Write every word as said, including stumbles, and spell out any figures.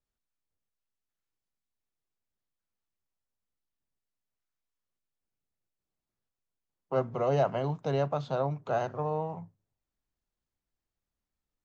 Pues, bro, ya me gustaría pasar a un carro,